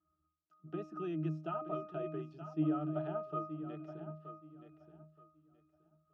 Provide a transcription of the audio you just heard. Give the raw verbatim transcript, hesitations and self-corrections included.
Basically a Gestapo-type agency on behalf of Nixon.